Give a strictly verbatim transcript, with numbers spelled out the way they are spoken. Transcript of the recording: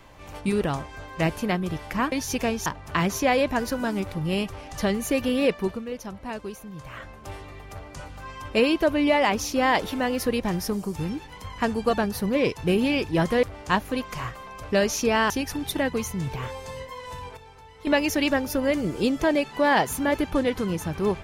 유럽, 라틴 아메리카, 시간사, 아시아의 방송망을 통해 전 세계에 복음을 전파하고 있습니다. 에이더블유알 아시아 희망의 소리 방송국은 한국어 방송을 매일 여덟 아프리카, 러시아씩 송출하고 있습니다. 희망의 소리 방송은 인터넷과 스마트폰을 통해서도